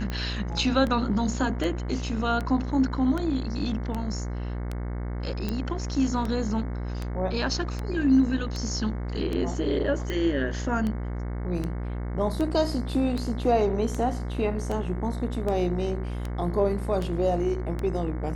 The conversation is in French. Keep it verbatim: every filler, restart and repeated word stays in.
Tu vas dans dans sa tête et tu vas comprendre comment il il pense. Et ils pensent qu'ils ont raison Ouais, et à chaque fois, il y a une nouvelle obsession et ouais. c'est assez, heu, fun. Oui. Dans ce cas, si tu, si tu as aimé ça, si tu aimes ça, je pense que tu vas aimer. Encore une fois, je vais aller un peu dans le passé.